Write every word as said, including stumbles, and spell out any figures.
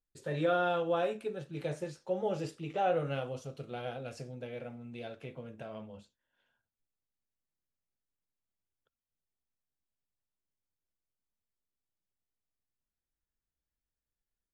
Estaría guay que me explicases cómo os explicaron a vosotros la, la Segunda Guerra Mundial que comentábamos.